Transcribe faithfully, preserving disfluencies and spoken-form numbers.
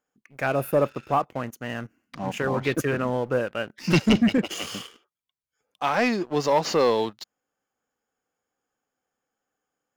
Gotta set up the plot points, man. I'm oh, sure we'll get to it in a little bit, but I was also